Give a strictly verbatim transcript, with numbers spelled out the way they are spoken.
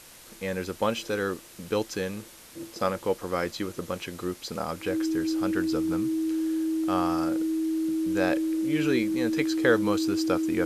and there's a bunch that are built in. SonicWall provides you with a bunch of groups and objects. There's hundreds of them uh, that usually, you know, takes care of most of the stuff that you have